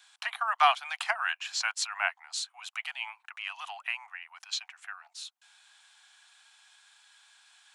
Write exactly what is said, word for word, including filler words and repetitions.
Take her about in the carriage, said Sir Magnus, who was beginning to be a little angry with this interference.